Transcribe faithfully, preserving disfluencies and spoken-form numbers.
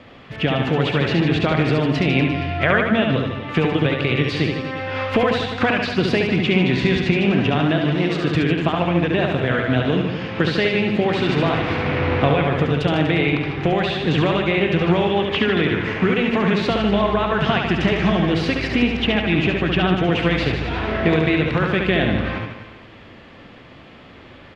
John Force Racing to start his own team. Eric Medlin filled a vacated seat. Force credits the safety changes his team and John Medlin instituted following the death of Eric Medlin for saving Force's life. However, for the time being, Force is relegated to the role of cheerleader, rooting for his son-in-law Robert Hike to take home the sixteenth championship for John Force Racing. It would be the perfect end